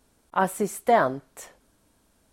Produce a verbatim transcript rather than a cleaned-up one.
assistent